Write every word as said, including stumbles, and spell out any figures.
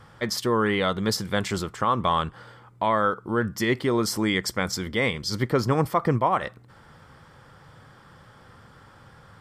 story, uh, The Misadventures of Tron Bonne, are ridiculously expensive games. It's because no one fucking bought it.